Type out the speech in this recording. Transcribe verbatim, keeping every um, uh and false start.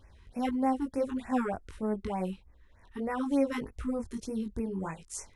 He had never given her up for a day, and now the event proved that he had been right.